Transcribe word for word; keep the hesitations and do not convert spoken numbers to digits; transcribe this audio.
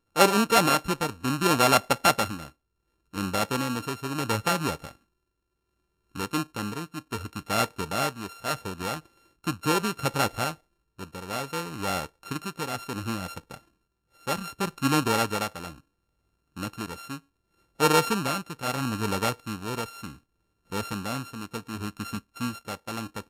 और उनका माथे पर बिंदियों वाला पट्टा पहनना, इन बातों ने मुझे शुरू में बहका दिया था। लेकिन कमरे की तहकीकात के बाद ये साफ हो गया कि जो भी खतरा था वो दरवाजे या खिड़की के रास्ते नहीं आ सकता। फर्श पर कीलों द्वारा जड़ा पलंग, नकली रस्सी और रोशनदान के कारण मुझे लगा कि वो रस्सी रोशनदान से निकलती हुई किसी चीज का पलंग तक